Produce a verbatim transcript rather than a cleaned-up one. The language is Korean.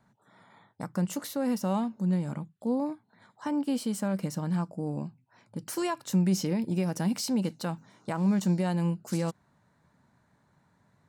약간 축소해서 문을 열었고 환기시설 개선하고 투약 준비실 이게 가장 핵심이겠죠. 약물 준비하는 구역